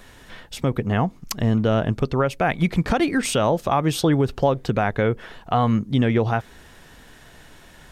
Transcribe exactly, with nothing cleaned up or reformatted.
Smoke it now and uh, and put the rest back. You can cut it yourself. Obviously, with plug tobacco, um, you know, you'll have